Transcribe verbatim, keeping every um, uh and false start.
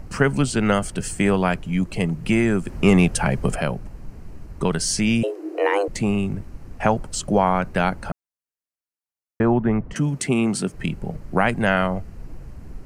privileged enough to feel like you can give any type of help, go to C nineteen help squad dot com. Building two teams of people right now